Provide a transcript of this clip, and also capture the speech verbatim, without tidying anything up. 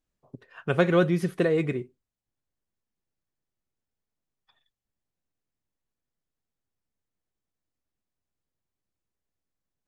انا فاكر الواد يوسف طلع يجري.